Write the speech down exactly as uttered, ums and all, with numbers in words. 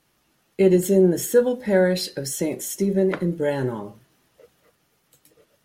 It is in the civil parish of Saint Stephen-in-Brannall.